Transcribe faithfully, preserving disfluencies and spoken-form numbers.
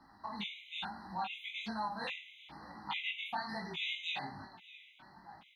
Qualification of it. Find the